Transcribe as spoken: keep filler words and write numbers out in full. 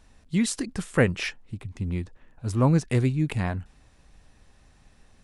You stick to French, he continued, as long as ever you can.